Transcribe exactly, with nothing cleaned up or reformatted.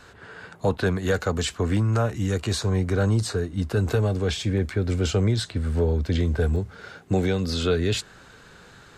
o tym, jaka być powinna i jakie są jej granice. I ten temat właściwie Piotr Wyszomirski wywołał tydzień temu, mówiąc, że jeśli